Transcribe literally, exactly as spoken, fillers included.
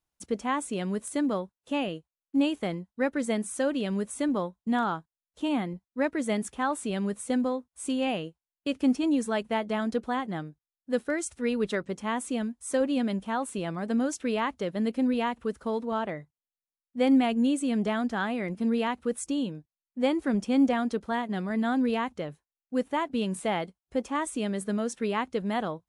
Potassium with symbol K. Nathan represents sodium with symbol Na. Can represents calcium with symbol Ca. It continues like that down to platinum. The first three, which are potassium, sodium and calcium, are the most reactive and they can react with cold water. Then magnesium down to iron can react with steam. Then from tin down to platinum are non-reactive. With that being said, potassium is the most reactive metal,